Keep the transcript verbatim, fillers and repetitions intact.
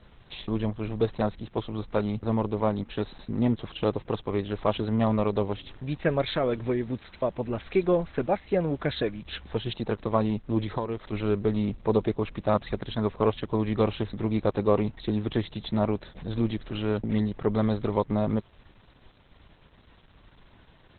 ludziom, którzy w bestialski sposób zostali zamordowani przez Niemców. Trzeba to wprost powiedzieć, że faszyzm miał narodowość. Wicemarszałek województwa podlaskiego Sebastian Łukaszewicz. Faszyści traktowali ludzi chorych, którzy byli pod opieką szpitala psychiatrycznego w Choroszczy jako ludzi gorszych z drugiej kategorii. Chcieli wyczyścić naród z ludzi, którzy mieli problemy zdrowotne. My